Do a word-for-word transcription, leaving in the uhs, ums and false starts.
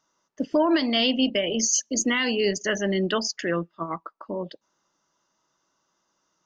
The former Navy base is now used as an industrial park called